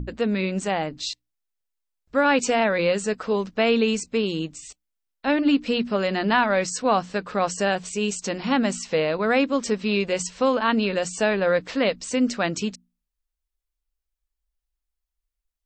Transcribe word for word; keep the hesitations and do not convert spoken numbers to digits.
at the Moon's edge. Bright areas are called Baily's beads. Only people in a narrow swath across Earth's eastern hemisphere were able to view this full annular solar eclipse in twenty